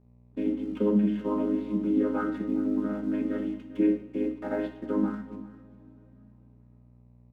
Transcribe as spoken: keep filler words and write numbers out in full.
I dintorni sono visibili avanzi di una megalitiche e arresti romani.